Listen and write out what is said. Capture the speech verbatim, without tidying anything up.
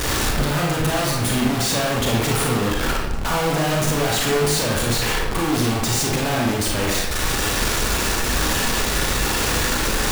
At one hundred thousand feet we sailed gently forward, hull down to the asteroid surface, cruising to seek a landing space.